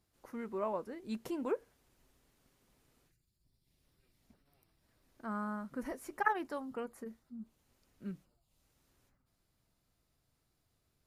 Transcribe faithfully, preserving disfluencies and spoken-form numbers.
굴 뭐라고 하지? 익힌 굴? 아, 그 새- 식감이 좀 그렇지. 음, 음.